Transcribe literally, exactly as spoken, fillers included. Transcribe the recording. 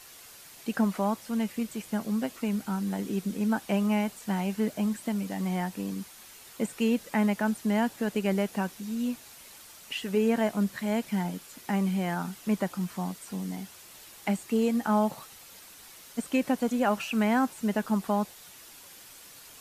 Die Komfortzone fühlt sich sehr unbequem an, weil eben immer Enge, Zweifel, Ängste mit einhergehen. Es geht eine ganz merkwürdige Lethargie, Schwere und Trägheit einher mit der Komfortzone. Es gehen auch, es geht tatsächlich auch Schmerz mit der Komfortzone